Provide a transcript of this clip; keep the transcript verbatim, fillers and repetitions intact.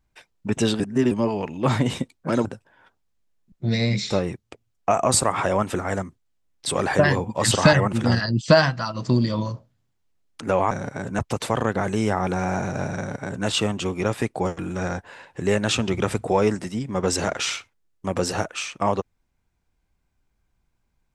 بتشغل لي دماغ والله وانا بده. ماشي. طيب، اسرع حيوان في العالم. سؤال حلو اهو، الفهد اسرع حيوان الفهد في العالم. بقى الفهد على طول يا بابا. لو ع- نبت اتفرج عليه على ناشيون جيوغرافيك، ولا اللي هي ناشيون جيوغرافيك وايلد دي، ما بزهقش. ما بزهقش اقعد